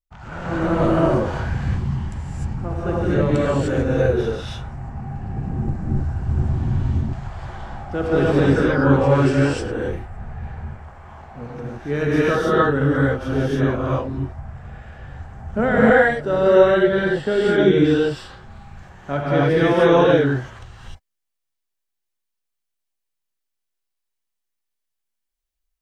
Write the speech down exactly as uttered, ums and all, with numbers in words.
I think the only other thing there is definitely think there was yesterday. Yeah, just started here up to the mountain. Alright, uh, I'm going to show you this. I'll catch you all later.